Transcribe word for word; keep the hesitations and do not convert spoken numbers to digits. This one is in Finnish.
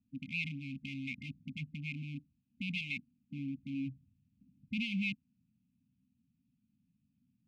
arvoin tälle, että tässä varmaan todella todella hetki